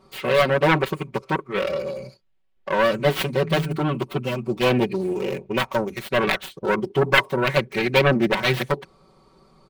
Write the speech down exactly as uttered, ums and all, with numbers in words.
فيعني أنا دايما بشوف الدكتور آه، هو الناس الناس بتقول الدكتور ده قلبه جامد و- ولا قوي، بحس لا بالعكس، هو الدكتور ده اكتر واحد تلاقيه دايما بيبقى عايز يحط